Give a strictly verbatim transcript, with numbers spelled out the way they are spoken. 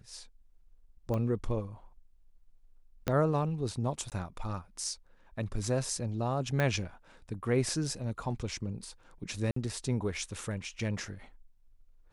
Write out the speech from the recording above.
Bon repos. Barillon was not without parts, and possessed in large measure the graces and accomplishments which then distinguished the French gentry.